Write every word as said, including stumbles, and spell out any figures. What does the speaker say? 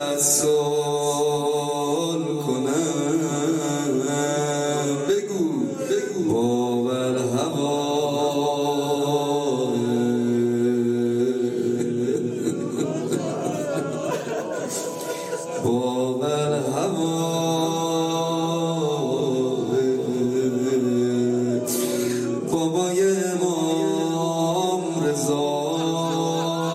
سال کنم بگو بگو باور هوا باور هوا بابای امام رضا